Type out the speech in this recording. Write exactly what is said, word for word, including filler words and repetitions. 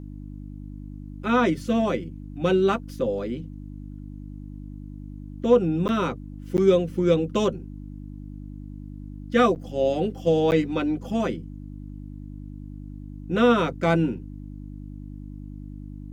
อ้ายซ้อยมันลักสอยต้นมากเฟืองเฟืองต้นเจ้าของคอยมันค่อยหน้ากัน